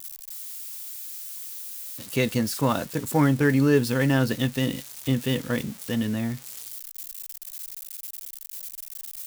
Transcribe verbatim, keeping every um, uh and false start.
Kid can squat four and thirty lives right now as an infant, infant right then and there.